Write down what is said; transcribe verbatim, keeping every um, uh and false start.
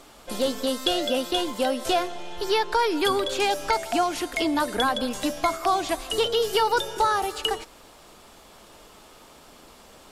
Е-е-е-е-е-е-е, я колючая, как ежик, и на грабельки похожа. Я ее вот парочка.